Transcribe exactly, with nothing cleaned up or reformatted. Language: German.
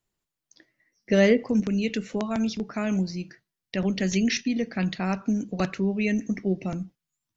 Grell komponierte vorrangig Vokalmusik, darunter Singspiele, Kantaten, Oratorien und Opern.